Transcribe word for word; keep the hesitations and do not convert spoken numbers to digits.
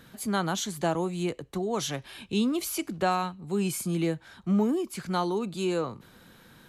на наше здоровье тоже. И не всегда выяснили мы технологии